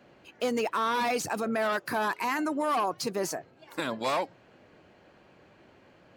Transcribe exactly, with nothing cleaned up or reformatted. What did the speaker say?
in the eyes of America and the world to visit? Well,